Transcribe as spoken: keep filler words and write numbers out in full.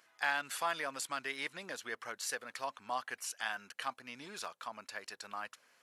And finally, on this Monday evening, as we approach seven o'clock, markets and company news. Our commentator tonight